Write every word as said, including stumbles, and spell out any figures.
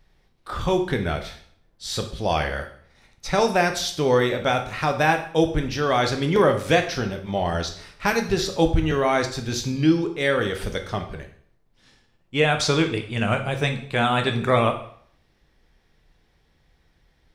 coconut supplier. Tell that story about how that opened your eyes. I mean, you're a veteran at Mars. How did this open your eyes to this new area for the company? Yeah, absolutely. You know, I think uh, I didn't grow up